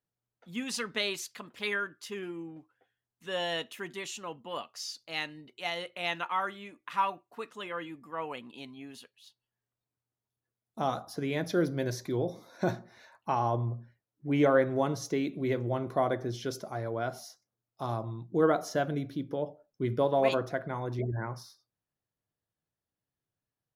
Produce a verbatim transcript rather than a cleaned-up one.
user base compared to the traditional books, and and are you how quickly are you growing in users? Uh, so the answer is minuscule. um, we are in one state. We have one product that's just iOS. Um, we're about seventy people. We've built all Wait. of our technology in-house.